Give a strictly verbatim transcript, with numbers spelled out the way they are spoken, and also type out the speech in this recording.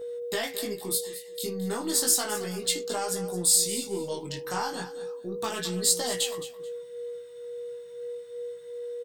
técnicos que não necessariamente trazem consigo, logo de cara, um paradigma estético.